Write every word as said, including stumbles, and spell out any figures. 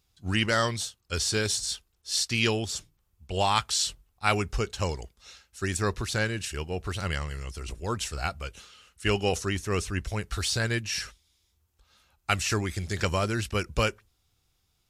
Rebounds, assists, steals, blocks, I would put total. Free throw percentage, field goal percentage. I mean, I don't even know if there's awards for that, but field goal, free throw, three-point percentage. I'm sure we can think of others, but but